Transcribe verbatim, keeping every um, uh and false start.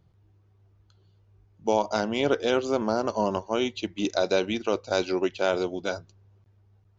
با امیر عرض منع آنهایی که بیادبی را تجربه کرده بودند